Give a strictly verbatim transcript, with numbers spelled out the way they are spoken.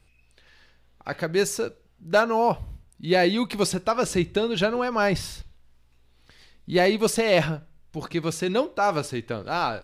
a cabeça dá nó. E aí o que você estava aceitando já não é mais. E aí você erra, porque você não estava aceitando. Ah,